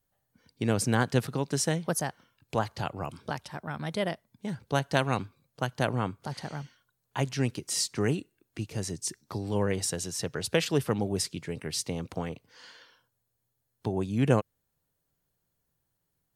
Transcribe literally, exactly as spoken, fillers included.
You know, it's not difficult to say. What's that? Black Tot Rum. Black Tot Rum. I did it. Yeah, Black Tot Rum. Black Tot Rum. Black Tot Rum. I drink it straight because it's glorious as a sipper, especially from a whiskey drinker's standpoint. But what you don't